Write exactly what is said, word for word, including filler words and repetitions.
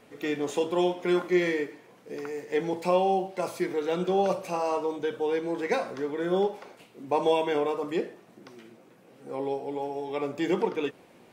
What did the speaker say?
Que nosotros creo que eh, hemos estado casi rayando hasta donde podemos llegar. Yo creo vamos a mejorar también, os lo, os lo garantizo, porque